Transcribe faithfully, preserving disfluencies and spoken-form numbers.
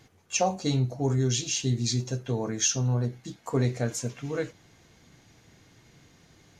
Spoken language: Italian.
Ciò che incuriosisce i visitatori sono le piccole calzature